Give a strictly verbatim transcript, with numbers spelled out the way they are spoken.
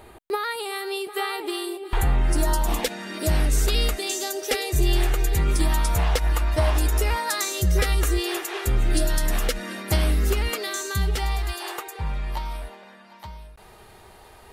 Miami, baby. Yeah, yeah, she think I'm crazy. Yeah, baby girl, I ain't crazy. Yeah, and you're not my baby.